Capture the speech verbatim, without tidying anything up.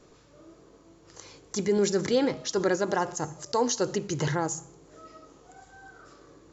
тебе нужно время чтобы разобраться в том что ты пидарас